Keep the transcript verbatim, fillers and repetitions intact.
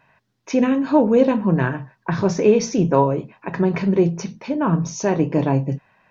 Ti'n anghywir am hwnna, achos es i ddoe ac mae'n cymryd tipyn o amser i gyrraedd y